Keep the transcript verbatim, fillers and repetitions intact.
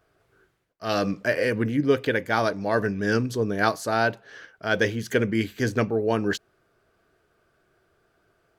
Um, and when you look at a guy like Marvin Mims on the outside, uh, that he's going to be his number one receiver